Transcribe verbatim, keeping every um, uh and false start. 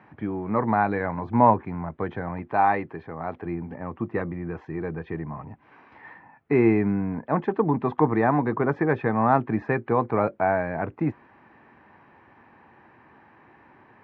più normale era uno smoking, ma poi c'erano i tight, c'erano altri, erano tutti abiti da sera e da cerimonia. E a un certo punto scopriamo che quella sera c'erano altri sette o otto artisti